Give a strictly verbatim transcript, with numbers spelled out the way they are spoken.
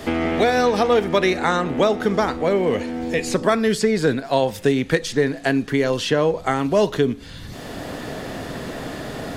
Well, hello everybody and welcome back. Whoa, whoa, whoa. It's a brand new season of the Pitch It In N P L show and welcome